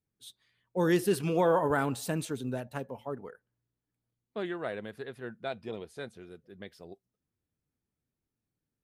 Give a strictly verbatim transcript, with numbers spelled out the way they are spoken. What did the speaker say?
Or is this more around sensors and that type of hardware? Well, you're right. I mean, if, if they're not dealing with sensors, it, it makes a